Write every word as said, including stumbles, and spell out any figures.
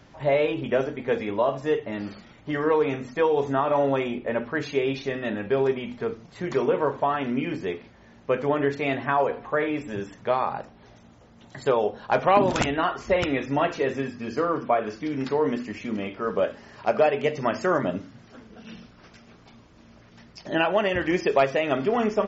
pay. He does it because he loves it, and he really instills not only an appreciation and ability to, to deliver fine music, but to understand how it praises God. So I probably am not saying as much as is deserved by the students or Mister Shoemaker, but I've got to get to my sermon. And I want to introduce it by saying I'm doing something